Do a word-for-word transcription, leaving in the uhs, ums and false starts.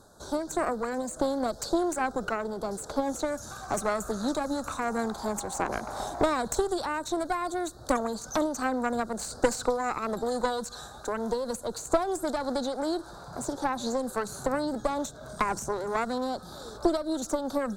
Cancer Awareness Game that teams up with Guarding Against Cancer, as well as the U W Carbone Cancer Center. Now, to the action, the Badgers don't waste any time running up the score on the Blue Golds. Jordan Davis extends the double-digit lead as he cashes in for three. The bench absolutely loving it. U W just taking care of